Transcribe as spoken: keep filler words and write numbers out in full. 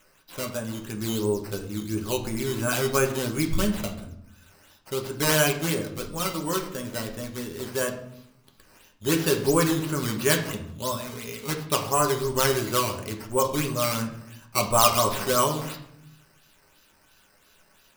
sometimes you could be able to, you, you'd hope you use, not everybody's going to reprint something. So it's a bad idea. But one of the worst things, I think, is, is that this avoidance from rejection, well, it's the heart of who writers are. It's what we learn about ourselves